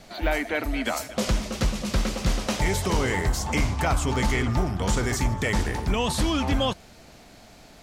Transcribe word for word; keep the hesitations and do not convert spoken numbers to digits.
La eternidad. Esto es En caso de que el mundo se desintegre. Los últimos